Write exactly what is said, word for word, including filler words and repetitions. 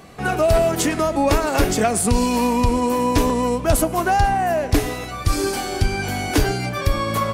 Na noite no boate azul, meu sou poder.